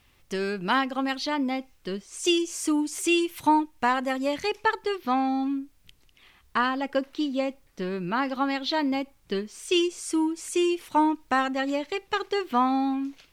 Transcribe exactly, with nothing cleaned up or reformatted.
ma grand-mère Jeannette, six sous, six francs par derrière et par devant. À la coquillette, ma grand-mère Jeannette, six sous, six francs par derrière et par devant.